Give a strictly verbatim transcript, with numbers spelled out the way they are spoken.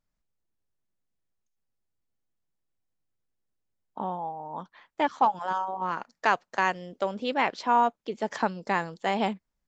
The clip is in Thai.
อ๋อแต่ของเราอ่ะกลับกันตรงที่แบบชอบกิจกรรมกลางแจ้ง